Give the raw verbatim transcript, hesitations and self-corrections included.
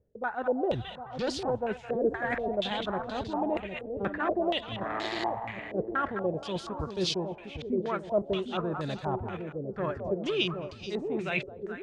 by other men, just for the satisfaction of having a compliment. A compliment, a compliment is so superficial. She wants something other than a compliment. So to me, it seems like